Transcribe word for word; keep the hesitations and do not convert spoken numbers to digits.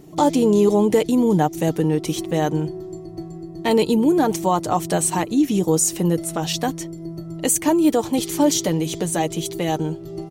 Ordinierung der Immunabwehr benötigt werden. Eine Immunantwort auf das H I-Virus findet zwar statt, es kann jedoch nicht vollständig beseitigt werden.